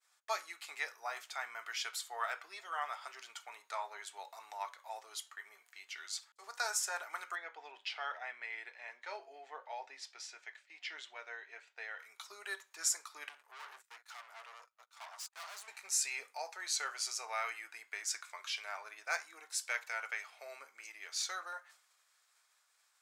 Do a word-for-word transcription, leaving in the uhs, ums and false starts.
But you can get lifetime memberships for, I believe, around one hundred twenty dollars will unlock all those premium features. But with that said, I'm going to bring up a little chart I made and go over all these specific features, whether if they are included, disincluded, or if they come out of a cost. Now, as we can see, all three services allow you the basic functionality that you would expect out of a home media server.